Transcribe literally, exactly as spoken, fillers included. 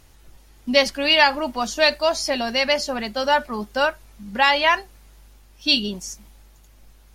Destruir al grupo sueco se lo debe sobre todo al productor Brian Higgins.